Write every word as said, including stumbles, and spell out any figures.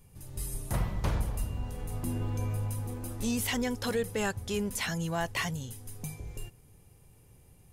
이 사냥터를 빼앗긴 장이와 단이